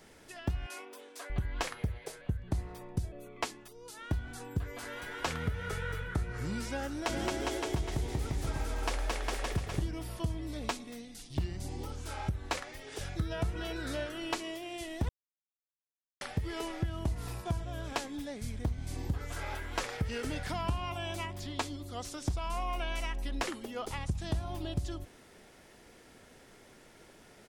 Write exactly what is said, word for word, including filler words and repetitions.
Who's that lady? Beautiful lady, yeah. Who's that lady? Lovely lady. Real, real fine lady. Hear me calling out to you, cause it's all that I can do. Your eyes tell me to.